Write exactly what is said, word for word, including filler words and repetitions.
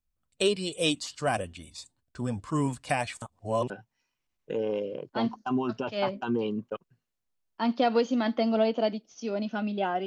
eighty-eight strategies to improve cash flow. Eh, con molto okay. attaccamento. Anche a voi si mantengono le tradizioni familiari.